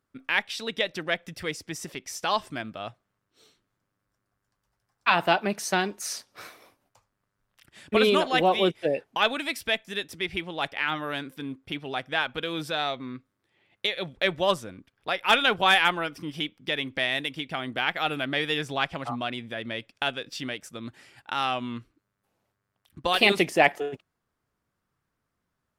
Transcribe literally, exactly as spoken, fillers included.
actually get directed to a specific staff member. Ah, that makes sense. But I mean, it's not like what the, was it? I would have expected it to be people like Amaranth and people like that, but it was um, it it wasn't. Like, I don't know why Amaranth can keep getting banned and keep coming back. I don't know. Maybe they just like how much oh. money they make uh, that she makes them. Um, but can't was... exactly.